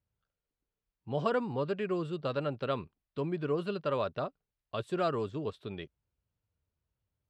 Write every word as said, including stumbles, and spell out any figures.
మొహర్రం మొదటి రోజు తదనంతరం తొమ్మిది రోజుల తర్వాత అశురా రోజు వస్తుంది.